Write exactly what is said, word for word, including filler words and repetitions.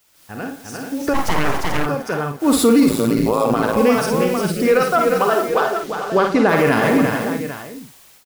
हैन स्कुटर चलाउ चलाउ कुसुली सुली भयो मलाई कुनै चिज तेरा त मलाई वाकी लागेर आयो